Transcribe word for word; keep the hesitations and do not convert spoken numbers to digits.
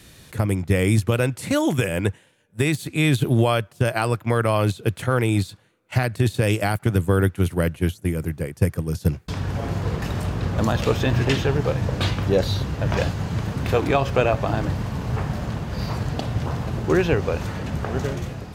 coming days. But until then, this is what uh, Alec Murdaugh's attorneys had to say after the verdict was read just the other day. Take a listen. Am I supposed to introduce everybody? Yes. Okay. So y'all spread out behind me. Where is everybody? We're there.